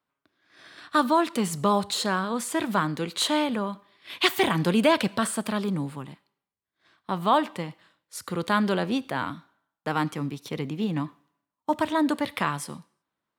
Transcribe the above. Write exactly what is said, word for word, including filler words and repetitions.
A volte sboccia osservando il cielo e afferrando l'idea che passa tra le nuvole. A volte scrutando la vita davanti a un bicchiere di vino o parlando per caso